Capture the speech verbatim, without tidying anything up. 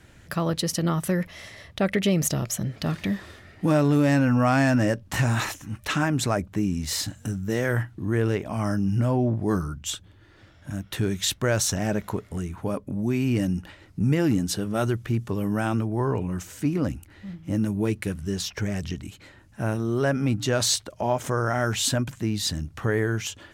Ecologist and author, Doctor James Dobson. Doctor? Well, Luann and Ryan, at uh, times like these, there really are no words uh, to express adequately what we and millions of other people around the world are feeling mm-hmm. in the wake of this tragedy. Uh, let me just offer our sympathies and prayers